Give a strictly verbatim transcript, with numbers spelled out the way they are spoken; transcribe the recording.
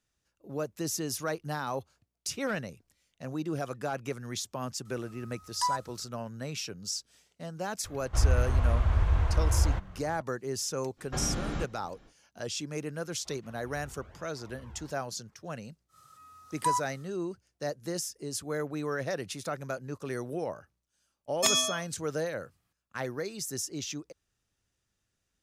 what this is right now, tyranny. And we do have a God-given responsibility to make disciples in all nations. And that's what, uh, you know, Tulsi Gabbard is so concerned about. Uh, she made another statement. I ran for president in two thousand twenty because I knew that this is where we were headed. She's talking about nuclear war. All the signs were there. I raised this issue